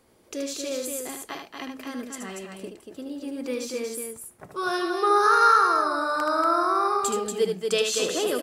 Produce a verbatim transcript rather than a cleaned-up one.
Dishes. I, I, I'm kind of tired. Can, can you do the dishes? But Mom! Do the dishes. Okay,